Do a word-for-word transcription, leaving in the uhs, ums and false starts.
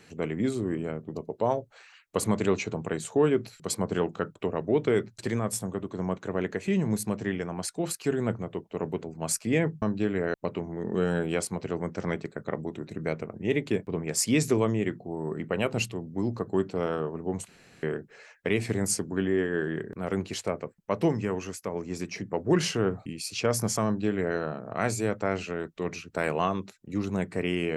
Дали визу, и я туда попал. Посмотрел, что там происходит, посмотрел, как кто работает. В две тысячи тринадцатом году, когда мы открывали кофейню, мы смотрели на московский рынок, на то, кто работал в Москве. На самом деле, потом э, я смотрел в интернете, как работают ребята в Америке. Потом я съездил в Америку, и понятно, что был какой-то, в любом случае, референсы были на рынке Штатов. Потом я уже стал ездить чуть побольше, и сейчас, на самом деле, Азия та же, тот же Таиланд, Южная Корея.